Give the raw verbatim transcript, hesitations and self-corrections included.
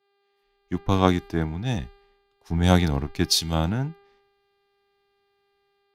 육박하기 때문에 구매하기는 어렵겠지만은